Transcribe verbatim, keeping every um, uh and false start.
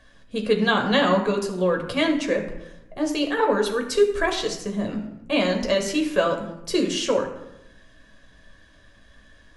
He could not now go to Lord Cantrip, as the hours were too precious to him, and, as he felt, too short.